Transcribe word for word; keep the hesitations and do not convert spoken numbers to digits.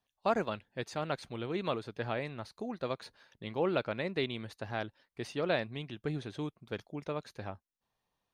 Arvan, et see annaks mulle võimaluse teha ennast kuuldavaks ning olla ka nende inimeste hääl, kes ei ole end mingil põhjusel suutnud veel kuuldavaks teha.